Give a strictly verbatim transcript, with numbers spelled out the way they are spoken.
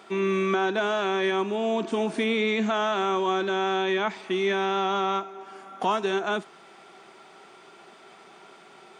ثم لا يموت فيها ولا يحيا قد أف